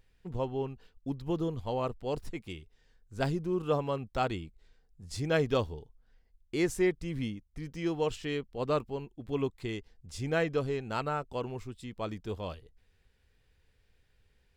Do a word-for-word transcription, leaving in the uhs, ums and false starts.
ভবন উদ্বোধন হওয়ার পর থেকে জাহিদুর রহমান তারিক, ঝিনাইদহ। এস এ টিভি তৃতীয় বর্ষে পদার্পণ উপলক্ষে ঝিনাইদহে নানা কর্মসূচি পালিত হয়।